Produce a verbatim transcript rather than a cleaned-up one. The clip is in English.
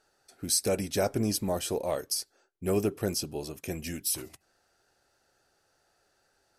who study Japanese martial arts know the principles of Kenjutsu.